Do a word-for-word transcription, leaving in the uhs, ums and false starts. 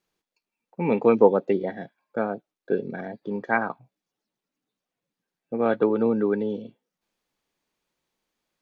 ก็เหมือนคนปกติอะครับ ก็ตื่นมากินข้าว แล้วก็ดูนู่นดูนี่